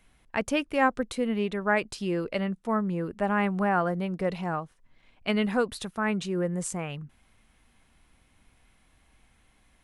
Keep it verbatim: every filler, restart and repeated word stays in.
I take the opportunity to write to you and inform you that I am well and in good health, and in hopes to find you in the same.